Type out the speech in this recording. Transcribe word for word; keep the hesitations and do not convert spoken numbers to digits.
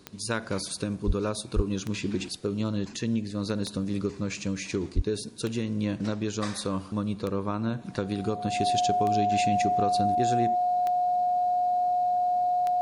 Zakaz wstępu do lasu to również musi być spełniony czynnik związany z tą wilgotnością ściółki. To jest codziennie na bieżąco monitorowane. Ta wilgotność jest jeszcze powyżej dziesięć procent. Jeżeli